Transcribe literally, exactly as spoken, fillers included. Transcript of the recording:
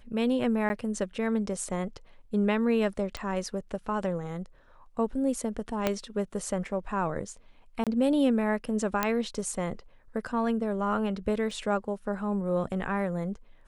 Many Americans of German descent, in memory of their ties with the fatherland, openly sympathized with the Central Powers, and many Americans of Irish descent, recalling their long and bitter struggle for home rule in Ireland,